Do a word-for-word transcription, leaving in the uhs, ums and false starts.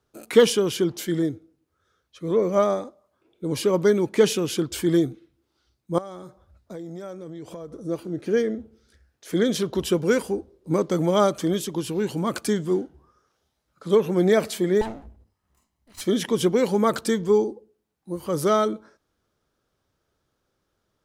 קשר של תפילין. שקדוש ברוך הוא הראה למשה רבנו קשר של תפילין. מה העניין המיוחד? אז אנחנו מכירים, תפילין של קודש בריך הוא, אומרת הגמרא, תפילין של קודש בריך הוא, מה כתיב בו? הקדוש ברוך הוא מניח תפילין, תפילין של קודש בריך הוא, מה כתיב בו? אומר חז"ל,